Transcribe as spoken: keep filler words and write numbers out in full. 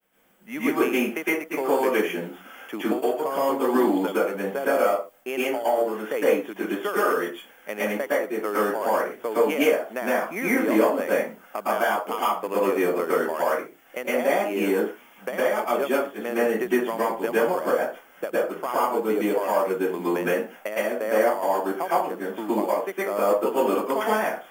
You would need fifty coalitions to overcome the rules that have been set up in all of the states to discourage an effective third party. So yes, now here's the other thing about the possibility of a third party, and that is there are just as many disgruntled Democrats that would probably be a part of this movement as there are Republicans who are sick of the political class.